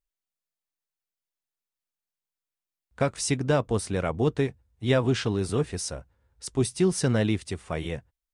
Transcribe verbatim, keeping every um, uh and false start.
Как всегда после работы, я вышел из офиса, спустился на лифте в фойе,